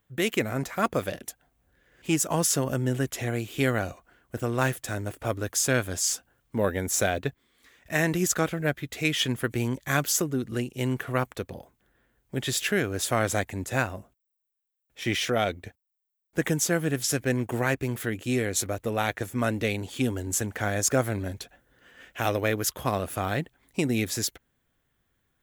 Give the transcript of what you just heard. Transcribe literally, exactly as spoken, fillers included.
bacon on top of it. He's also a military hero with a lifetime of public service, Morgan said, and he's got a reputation for being absolutely incorruptible, which is true as far as I can tell. She shrugged. The Conservatives have been griping for years about the lack of mundane humans in Kaya's government. Holloway was qualified. He leaves his...